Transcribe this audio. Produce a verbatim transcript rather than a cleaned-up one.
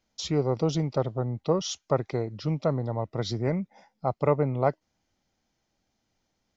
L'acció de dos interventors perquè, juntament amb el president, aproven l'acta.